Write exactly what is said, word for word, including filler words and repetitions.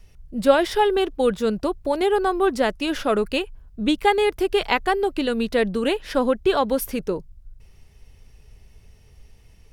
জয়সলমের পর্যন্ত পনেরো নম্বর জাতীয় সড়কে বিকানের থেকে একান্ন কিলোমিটার দূরে শহরটি অবস্থিত।